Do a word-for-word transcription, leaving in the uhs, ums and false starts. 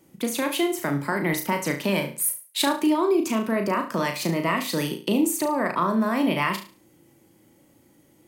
Disruptions from partners, pets, or kids. Shop the all-new Temper Adapt collection at Ashley, in-store or online at Ashley.